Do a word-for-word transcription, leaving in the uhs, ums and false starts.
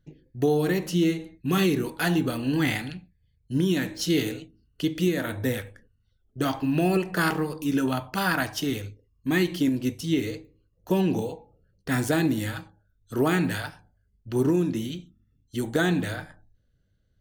bore tye mairo alip angwen mia acel ki pyera adek dok mol kato i lobo apar acel ma i kingi tye Congo, Tanzania, Rwanda, Burundi, Uganda,